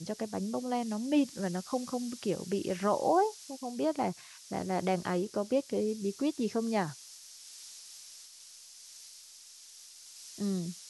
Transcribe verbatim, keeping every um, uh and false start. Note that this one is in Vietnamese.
cho cái bánh bông lan nó mịn và nó không không kiểu bị rỗ ấy. Không, không biết là là là đàn ấy có biết cái bí quyết gì không nhỉ? Ừ.